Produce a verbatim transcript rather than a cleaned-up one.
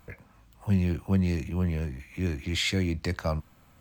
when you when you when you, you, you show your dick on